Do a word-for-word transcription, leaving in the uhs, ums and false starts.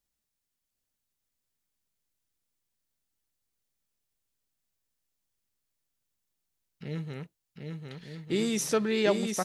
Uhum, uhum, uhum. E sobre alguns